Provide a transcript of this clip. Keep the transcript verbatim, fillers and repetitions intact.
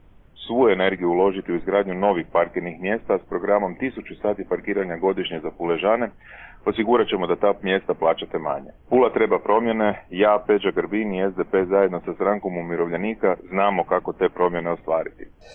svu energiju uložiti u izgradnju novih parkirnih mjesta s programom tisuću sati parkiranja godišnje za Puležane, osigurat ćemo da ta mjesta plaćate manje. Pula treba promjene, ja, Peđa Grbin i S D P zajedno sa strankom umirovljenika znamo kako te promjene ostvariti.